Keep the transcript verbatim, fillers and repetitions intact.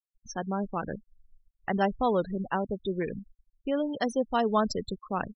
said my father, and I followed him out of the room, feeling as if I wanted to cry.